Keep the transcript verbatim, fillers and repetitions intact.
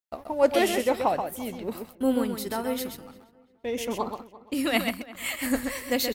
我顿时就好嫉妒。默默，你知道为什么吗？为什么？因为那是